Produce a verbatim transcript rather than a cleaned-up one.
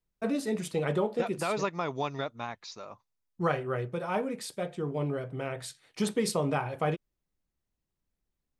That is interesting. I don't think that, it's... That was like my one rep max, though. Right, right. But I would expect your one rep max, just based on that, if I